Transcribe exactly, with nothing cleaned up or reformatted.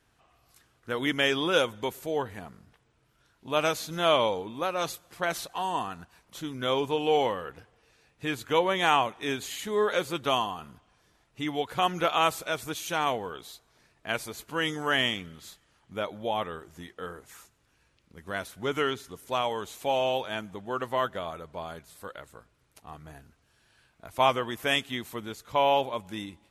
that we may live before him. Let us know, let us press on to know the Lord. His going out is sure as the dawn. He will come to us as the showers, as the spring rains that water the earth. The grass withers, the flowers fall, and the word of our God abides forever. Amen. Uh, Father, we thank you for this call of the